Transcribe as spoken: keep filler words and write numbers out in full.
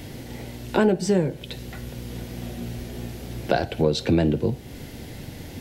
unobserved. That was commendable.